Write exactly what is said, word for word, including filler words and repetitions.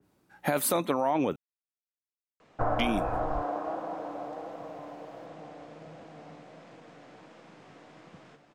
have something wrong with it. Gene.